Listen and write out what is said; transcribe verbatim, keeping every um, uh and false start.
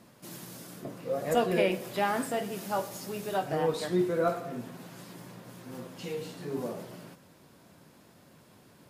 So it's okay. That, John said he'd help sweep it up after. We'll sweep it up and we'll change to uh,